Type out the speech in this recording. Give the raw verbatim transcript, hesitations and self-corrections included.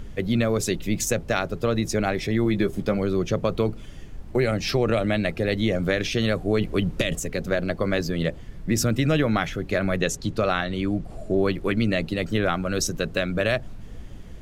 egy Ineos, egy Quickstep, tehát a tradicionálisan jó időfutamozó csapatok olyan sorral mennek el egy ilyen versenyre, hogy, hogy perceket vernek a mezőnyre. Viszont így nagyon máshogy kell majd ezt kitalálniuk, hogy, hogy mindenkinek nyilván van összetett embere,